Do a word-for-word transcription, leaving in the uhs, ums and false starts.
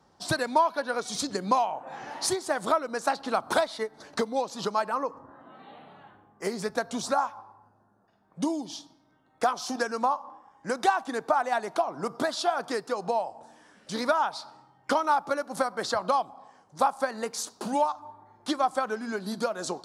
C'est des morts que je ressuscite des morts. Si c'est vrai le message qu'il a prêché, que moi aussi je m'aille dans l'eau. Et ils étaient tous là. douze. Quand soudainement, le gars qui n'est pas allé à l'école, le pêcheur qui était au bord du rivage, qu'on a appelé pour faire pêcheur d'hommes, va faire l'exploit qui va faire de lui le leader des autres.